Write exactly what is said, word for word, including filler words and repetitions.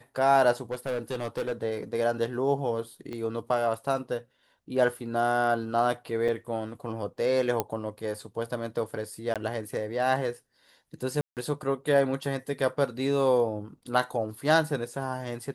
caras, supuestamente en hoteles de, de grandes lujos y uno paga bastante y al final nada que ver con, con los hoteles o con lo que supuestamente ofrecía la agencia de viajes. Entonces, por eso creo que hay mucha gente que ha perdido la confianza en esas agencias